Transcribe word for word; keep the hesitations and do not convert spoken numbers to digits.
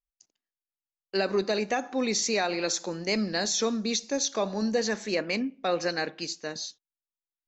La brutalitat policial i les condemnes són vistes com un desafiament pels anarquistes.